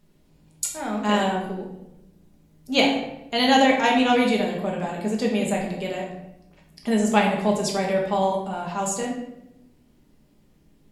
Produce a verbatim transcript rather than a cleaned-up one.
Oh, okay. Um, cool. Yeah. And another, I mean, I'll read you another quote about it because it took me a second to get it. And this is by an occultist writer, Paul uh, Houston.